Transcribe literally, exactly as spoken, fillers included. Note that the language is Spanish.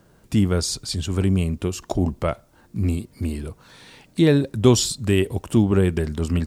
Tivas sin sufrimientos, culpa ni miedo. Y el dos de octubre del dos mil